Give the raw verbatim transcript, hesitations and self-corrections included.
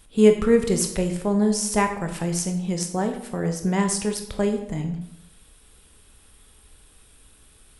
He had proved his faithfulness, sacrificing his life for his master's plaything.